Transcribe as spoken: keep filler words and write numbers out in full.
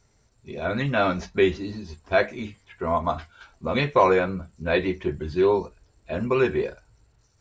The only known species is Pachystroma longifolium, native to Brazil and Bolivia.